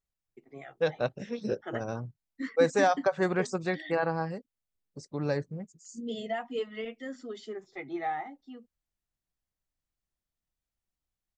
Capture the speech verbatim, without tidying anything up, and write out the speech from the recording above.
कितनी आप बताएंगे, है ना। हाँ। वैसे आपका फेवरेट सब्जेक्ट क्या रहा है स्कूल लाइफ में? मेरा फेवरेट सोशल स्टडी रहा है, क्यों।